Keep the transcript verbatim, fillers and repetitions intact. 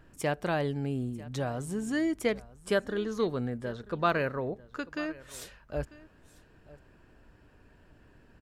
театральный джаз, театрализованный даже кабаре-рок, как